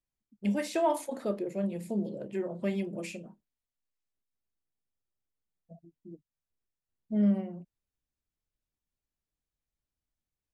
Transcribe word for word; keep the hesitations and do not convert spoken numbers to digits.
你会希望复刻，比如说你父母的这种婚姻模式吗？嗯